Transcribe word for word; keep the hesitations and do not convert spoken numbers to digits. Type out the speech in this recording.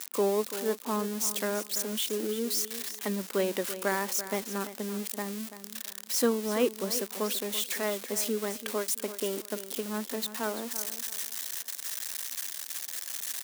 gold put upon the stirrups and shoes, and the blade of brass bent not beneath them. So light was the courser's tread as he went towards the gate of King Arthur's palace.